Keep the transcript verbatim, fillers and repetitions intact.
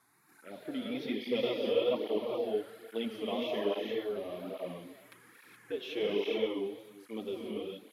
Uh, pretty easy to set up. There's a couple, couple links that I'll share, I'll share um, um, that show, show some of the, some of the